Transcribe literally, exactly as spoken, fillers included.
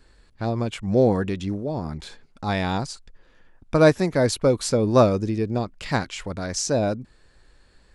"How much more did you want?" I asked, but I think I spoke so low that he did not catch what I said.